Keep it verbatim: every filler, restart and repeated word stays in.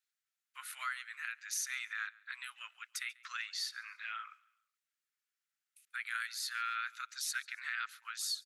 before I even had to say that, I knew what would take place. And um, the guys, uh, I thought the second half was